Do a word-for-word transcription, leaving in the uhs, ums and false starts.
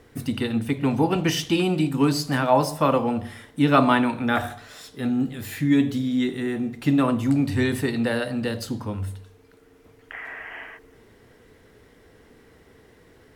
Entwicklung. Worin bestehen die größten Herausforderungen Ihrer Meinung nach ähm, für die ähm, Kinder- und Jugendhilfe in der, in der Zukunft?